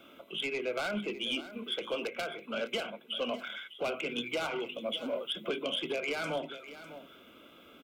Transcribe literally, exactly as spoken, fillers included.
così rilevante di seconde case che noi abbiamo, che sono qualche migliaio, insomma, sono, se poi consideriamo